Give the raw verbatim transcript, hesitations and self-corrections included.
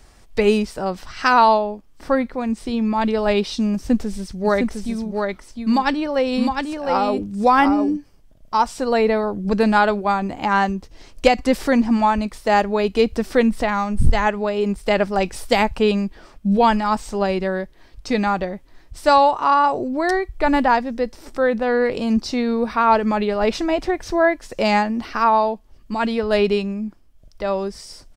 base of how frequency modulation synthesis works. Synthesis you works. You modulate, modulate uh, one uh, oscillator with another one and get different harmonics that way, get different sounds that way, instead of like stacking one oscillator to another. So uh, we're gonna dive a bit further into how the modulation matrix works and how modulating those